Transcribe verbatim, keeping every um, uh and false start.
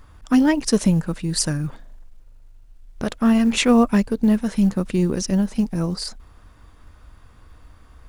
I like to think of you so, but I am sure I could never think of you as anything else.